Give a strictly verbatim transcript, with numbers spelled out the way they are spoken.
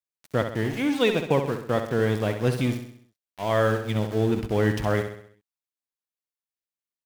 structures. Usually the corporate structure is like, let's use our, you know, old employer target